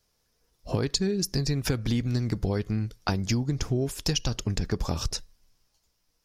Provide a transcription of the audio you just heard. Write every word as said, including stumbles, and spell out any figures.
Heute ist in den verbliebenen Gebäuden ein Jugendhof der Stadt untergebracht.